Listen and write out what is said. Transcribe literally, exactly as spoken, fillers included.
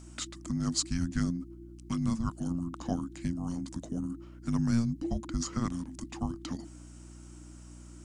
the Nevsky again. Another armored car came around the corner, and a man poked his head out of the turret telephone.